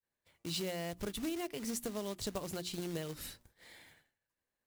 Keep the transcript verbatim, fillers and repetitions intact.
že proč by jinak existovalo třeba označení MILF?